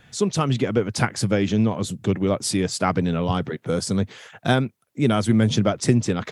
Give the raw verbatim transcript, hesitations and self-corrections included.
Sometimes you get a bit of a tax evasion, not as good. We like to see a stabbing in a library, personally. Um, you know, as we mentioned about Tintin, I